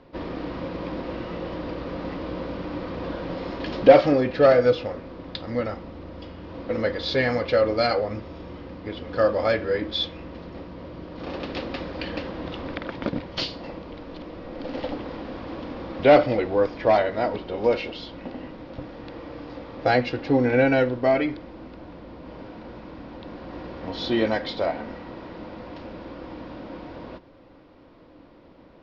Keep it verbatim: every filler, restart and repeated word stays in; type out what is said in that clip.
Definitely try this one. I'm gonna gonna make a sandwich out of that one. Get some carbohydrates. Definitely worth trying. That was delicious. Thanks for tuning in, everybody. We'll see you next time.